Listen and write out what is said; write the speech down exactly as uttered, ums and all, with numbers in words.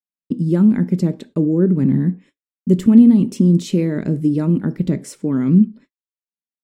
Young Architect Award winner, the twenty nineteen chair of the Young Architects Forum,